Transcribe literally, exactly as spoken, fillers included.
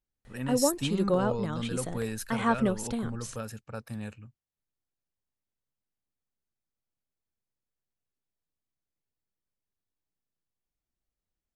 ¿En I want you to Steam go out o now, dónde she lo said. puede I have descargar no o, o cómo lo stamps. puede hacer para tenerlo?